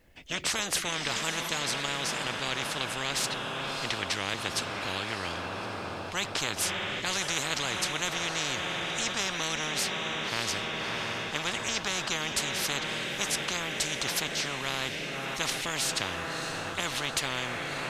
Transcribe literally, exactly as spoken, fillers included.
You transformed a hundred thousand miles and a body full of rust into a drive that's all your own. Brake kits, L E D headlights, whatever you need, eBay Motors has it. And with eBay Guaranteed Fit, it's guaranteed to fit your ride the first time, every time,